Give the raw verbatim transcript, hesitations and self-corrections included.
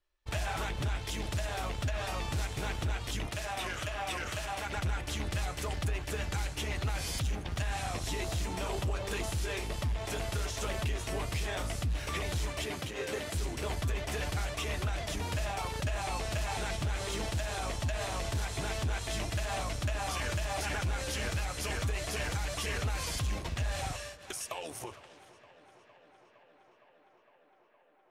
Knock, knock you out, out. Knock, knock, knock you out, out. Knock, knock, knock you out. Don't think that I can't knock you out. Yeah, you know what they say. The third strike is what counts, and you can get it too. Don't think that I can't knock you out, out, out. Knock, knock you out, out. Knock, knock, knock you out, out. Knock, knock you out. Don't think that I can't knock you out. It's over.